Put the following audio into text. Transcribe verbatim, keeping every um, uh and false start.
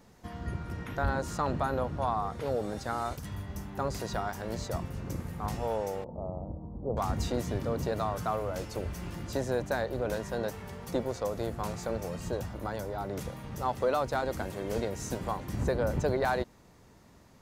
当然上班的话，因为我们家当时小孩很小，然后呃又把妻子都接到大陆来住，其实在一个人生的地不熟的地方生活是蛮有压力的。然后回到家就感觉有点释放这个这个压力。